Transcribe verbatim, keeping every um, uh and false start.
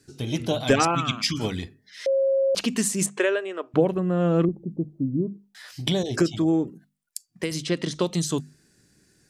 Сателита, да. А не сме ги чували. Всичките са изстреляни на борда на руските съюз. Гледайте. Като тези четиристотин са от